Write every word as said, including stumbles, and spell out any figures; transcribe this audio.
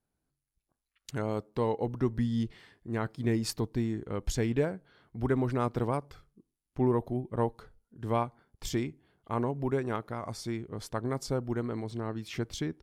to období nějaký nejistoty přejde, bude možná trvat půl roku, rok, dva, tři, ano, bude nějaká asi stagnace, budeme možná víc šetřit,